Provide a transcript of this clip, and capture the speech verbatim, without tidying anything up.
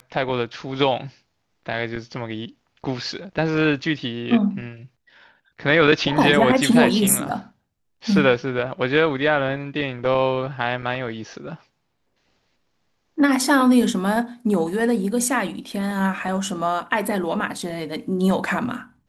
太过的出众，大概就是这么个一故事。但是具体嗯嗯，可能有的情节我记不太清了。是的，是的，我觉得伍迪·艾伦电影都还蛮有意思的。那像那个什么纽约的一个下雨天啊，还有什么爱在罗马之类的，你有看吗？